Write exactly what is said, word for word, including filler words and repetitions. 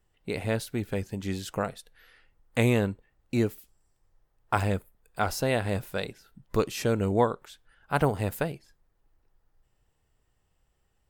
It has to be faith in Jesus Christ. And if I have, I say I have faith, but show no works, I don't have faith.